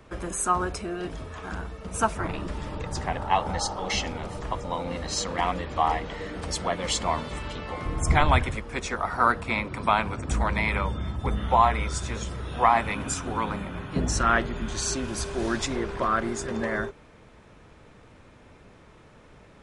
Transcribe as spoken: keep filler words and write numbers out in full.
This solitude, uh, suffering. It's kind of out in this ocean of, of loneliness, surrounded by this weather storm of people. It's kind of like if you picture a hurricane combined with a tornado, with bodies just writhing and swirling. Inside, you can just see this orgy of bodies in there.